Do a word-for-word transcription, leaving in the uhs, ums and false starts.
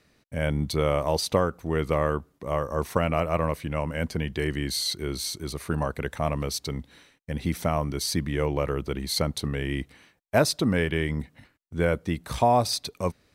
And uh, I'll start with our our, our friend. I, I don't know if you know him. Anthony Davies is is a free market economist, and and he found this C B O letter that he sent to me, estimating that the cost of